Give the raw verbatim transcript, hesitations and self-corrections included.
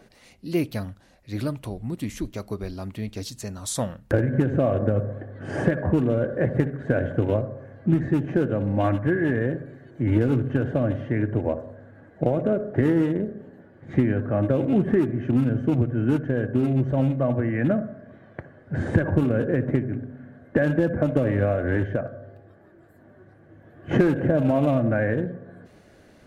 레강 리글람토 무드 슈갸고베 람드윈 게시제나 송 다리케서 세쿨러 에틱스아스도가 미세처다 만드레 예르체산 셰도가 오다 대 시간다 우세기 shum네 소부드르테 도 상담바예나 세쿨러 에틱 단대 판도야 레샤 셰케 말라나에